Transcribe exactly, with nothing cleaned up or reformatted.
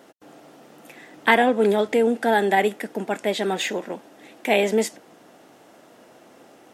Ara el bunyol té un calendari que comparteix amb el xurro, que és més